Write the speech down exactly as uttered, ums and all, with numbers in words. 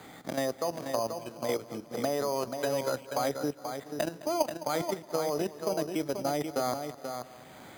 And they have double tub just made with some tomatoes, vinegar, spices, and it's a little spicy, so this is going to give it nice, uh,